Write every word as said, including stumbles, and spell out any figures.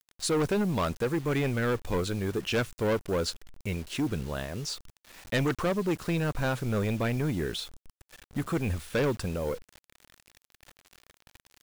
So within a month, everybody in Mariposa knew that Jeff Thorpe was in Cuban lands, and would probably clean up half a million by New Year's. You couldn't have failed to know it.